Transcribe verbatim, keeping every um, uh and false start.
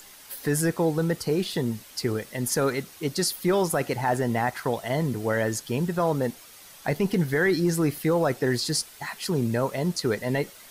physical limitation to it. And so it, it just feels like it has a natural end, whereas game development, I think, can very easily feel like there's just actually no end to it. And I,